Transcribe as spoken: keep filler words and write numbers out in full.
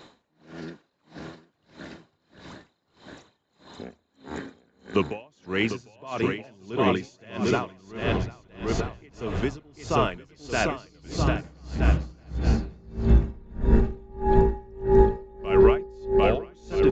The boss raises his body and literally stands out. Stands out. It's a visible sign of status. Status. Status. By rights, by rights,